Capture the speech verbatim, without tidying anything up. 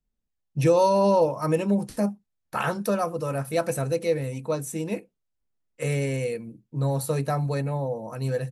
Yo, a mí no me gusta tanto la fotografía, a pesar de que me dedico al cine, eh, no soy tan bueno a nivel